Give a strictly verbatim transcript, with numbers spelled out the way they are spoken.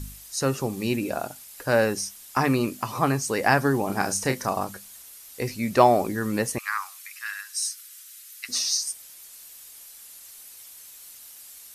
social media, because, I mean, honestly, everyone has TikTok. If you don't, you're missing out, because it's just